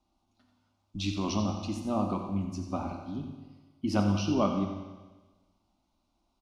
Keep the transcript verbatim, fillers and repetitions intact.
Dziwożona wcisnęła go pomiędzy wargi i zanurzyła w